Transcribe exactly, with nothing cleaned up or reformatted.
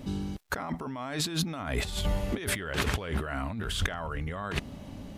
Compromise is nice if you're at the playground or scouring yards.